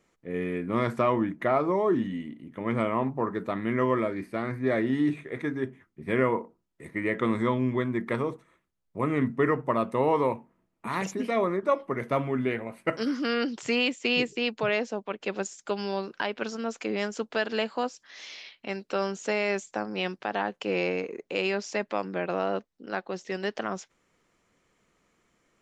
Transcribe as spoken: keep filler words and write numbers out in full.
eh, dónde está ubicado y, y cómo es el avión, porque también luego la distancia ahí, es que, te- en serio, es que ya he conocido un buen de casos, ponen pero para todo. Ah, sí está bonito, pero está muy lejos. Ujú, sí, sí, sí, por eso, porque pues como hay personas que viven súper lejos, entonces también para que ellos sepan, ¿verdad? La cuestión de transporte